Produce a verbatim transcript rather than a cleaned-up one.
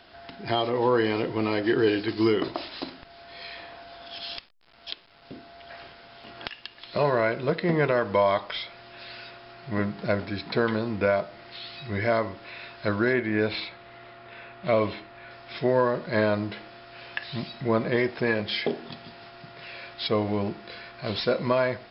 how to orient it when I get ready to glue. Alright, looking at our box, I've determined that we have a radius of four and one eighth inch. So we'll I've set my